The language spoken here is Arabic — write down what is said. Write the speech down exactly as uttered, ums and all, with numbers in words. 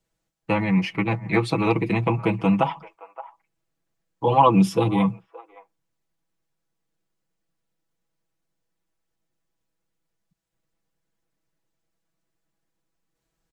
تعمل مشكلة يوصل لدرجة إن أنت ممكن تنتحر. هو مرض مش سهل يعني.